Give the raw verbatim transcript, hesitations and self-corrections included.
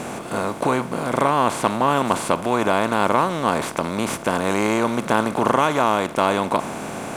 kun ei raassa maailmassa voida enää rangaista mistään, eli ei ole mitään niin kuin rajaa, jonka